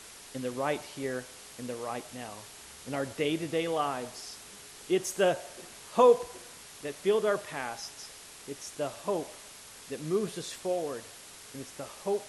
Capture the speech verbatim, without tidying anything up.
in the right here, in the right now, in our day-to-day lives. It's the hope that filled our past. It's the hope that moves us forward. And it's the hope